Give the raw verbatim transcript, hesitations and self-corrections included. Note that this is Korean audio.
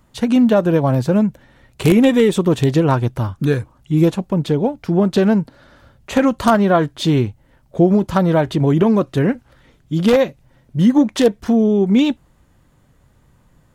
책임자들에 관해서는 개인에 대해서도 제재를 하겠다. 네. 이게 첫 번째고, 두 번째는 최루탄이랄지 고무탄이랄지 뭐 이런 것들, 이게 미국 제품이